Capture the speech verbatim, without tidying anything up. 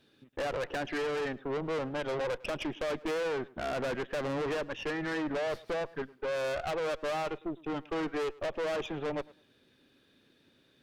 out of the country area in Toowoomba and met a lot of country folk there. Uh, they're just having a look at machinery, livestock and uh, other apparatuses to improve their operations on the